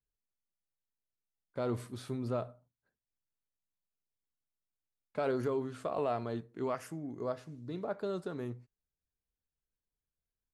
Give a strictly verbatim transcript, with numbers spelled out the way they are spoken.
Cara, os os filmes a... Cara, eu já ouvi falar, mas eu acho, eu acho bem bacana também.